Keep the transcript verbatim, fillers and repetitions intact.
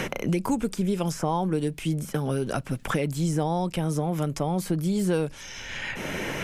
Des couples qui vivent ensemble depuis à peu près dix ans, quinze ans, vingt ans se disent...